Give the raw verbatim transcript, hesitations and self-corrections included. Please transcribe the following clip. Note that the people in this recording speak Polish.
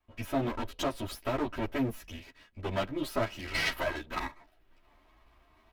pisano od czasów starokreteńskich do Magnusa Hirschfelda.